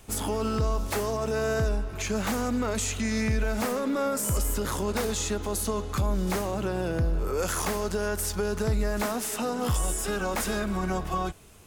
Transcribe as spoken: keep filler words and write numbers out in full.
خلاب داره که همش گیره هم است، واسه خودش یه پاس و کان داره. به خودت بده یه نفس، خاطراتمونو پاک